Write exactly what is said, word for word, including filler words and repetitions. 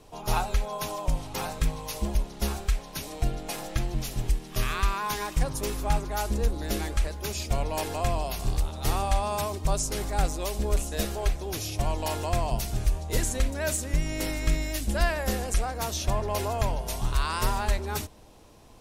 Fazgade menanketu shololo ah nkosikazi omuhle kodwa shololo izinezinte zaka shololo hayi